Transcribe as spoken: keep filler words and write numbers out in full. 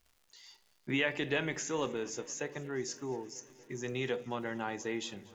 The academic syllabus of secondary schools is in need of modernization.